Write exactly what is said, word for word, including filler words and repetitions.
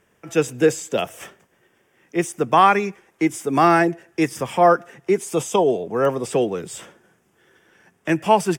just this stuff. It's the body, it's the mind, it's the heart, it's the soul, wherever the soul is. And Paul says,